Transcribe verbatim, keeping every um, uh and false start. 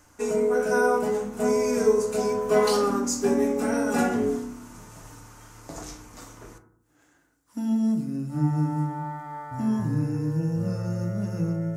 Round, wheels keep on spinning round. Mm-hmm. Mm-hmm.